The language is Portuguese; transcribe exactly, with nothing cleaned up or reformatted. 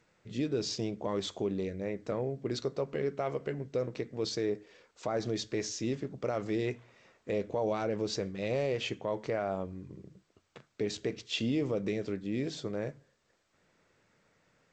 Medida assim qual escolher, né? Então, por isso que eu estava perguntando o que que você faz no específico para ver é, qual área você mexe, qual que é a hum, perspectiva dentro disso, né?